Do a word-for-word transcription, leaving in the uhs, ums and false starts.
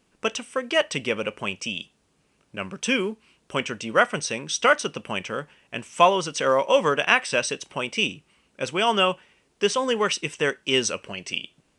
but to forget to give it a pointee. Number two, pointer dereferencing starts at the pointer and follows its arrow over to access its pointee. As we all know, this only works if there is a pointee.